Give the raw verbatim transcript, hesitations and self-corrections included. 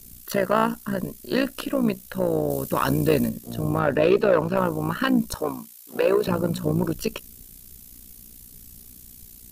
제가 한 일 킬로미터도 안 되는 정말 레이더 영상을 보면 한 점, 매우 작은 점으로 찍